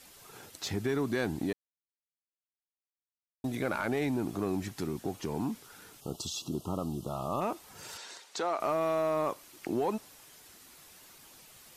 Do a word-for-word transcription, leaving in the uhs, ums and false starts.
제대로 된 예, 기간 안에 있는 그런 음식들을 꼭 좀 어, 드시길 바랍니다. 자, 어, 원